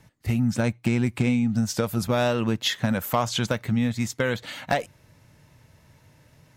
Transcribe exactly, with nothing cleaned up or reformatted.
things like Gaelic games and stuff as well, which kind of fosters that community spirit. Uh,